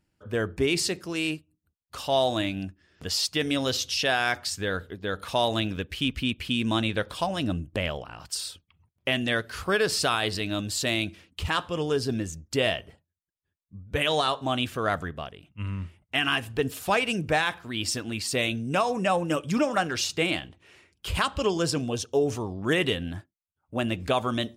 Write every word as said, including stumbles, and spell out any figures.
they're basically calling the stimulus checks, they're they're calling the P P P money, they're calling them bailouts. And they're criticizing them, saying capitalism is dead. Bailout money for everybody. Mm-hmm. And I've been fighting back recently saying, no, no, no, you don't understand. Capitalism was overridden when the government